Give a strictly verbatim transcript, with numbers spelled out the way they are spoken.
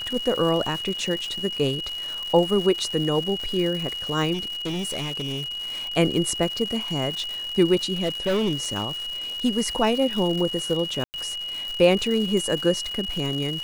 walked with the Earl after church to the gate, over which the noble peer had climbed in his agony, and inspected the hedge through which he had thrown himself, he was quite at home with his little jokes, bantering his august companion,